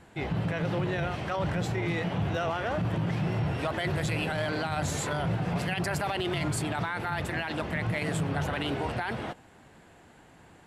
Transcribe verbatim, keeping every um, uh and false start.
Que Catalunya cal que estigui de vaga? Jo penso que sí, les, els grans esdeveniments i la vaga general jo crec que és un esdeveniment important.